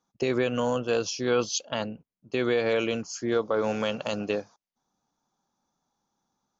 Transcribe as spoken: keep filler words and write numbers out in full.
They were known as Shuars and they were held in fear by women and their